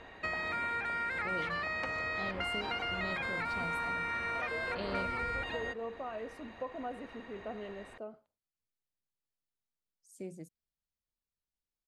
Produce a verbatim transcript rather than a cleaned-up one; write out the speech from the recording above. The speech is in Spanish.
Uy, a ese me corchaste. Eh, De Europa es un poco más difícil también esta. sí, sí,